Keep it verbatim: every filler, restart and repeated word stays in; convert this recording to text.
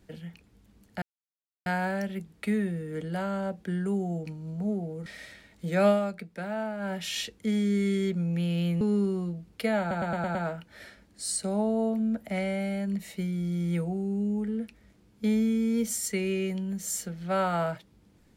är gula blommor. Jag bärs i min skugga som en fiol i sin svart.